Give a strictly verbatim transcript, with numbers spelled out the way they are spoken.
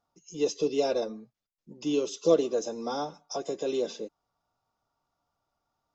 i estudiàrem, Dioscòrides en mà, el que calia fer.